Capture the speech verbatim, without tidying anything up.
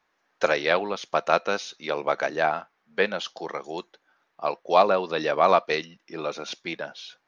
Traieu les patates i el bacallà ben escorregut, al qual heu de llevar la pell i les espines.